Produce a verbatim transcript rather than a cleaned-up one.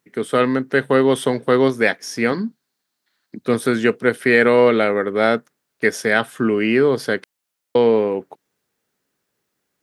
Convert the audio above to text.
que usualmente juego son juegos de acción. Entonces yo prefiero, la verdad, que sea fluido, o sea, que todo